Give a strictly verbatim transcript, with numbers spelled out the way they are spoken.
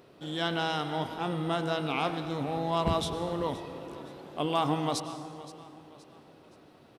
نبينا محمدًا عبده ورسوله. اللهم